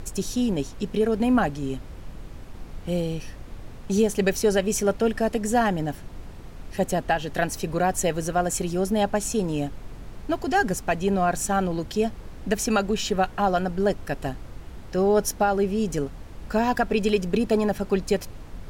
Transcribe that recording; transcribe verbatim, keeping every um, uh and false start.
стихийной и природной магии. Эх, если бы все зависело только от экзаменов. Хотя та же трансфигурация вызывала серьезные опасения. Но куда господину Арсану Луке до всемогущего Алана Блэккота? Тот спал и видел, как определить Британи на факультет